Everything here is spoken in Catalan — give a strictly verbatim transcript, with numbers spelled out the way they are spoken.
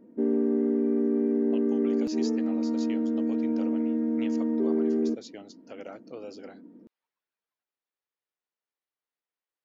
El públic assistent a les sessions no pot intervenir ni efectuar manifestacions de grat o desgrat.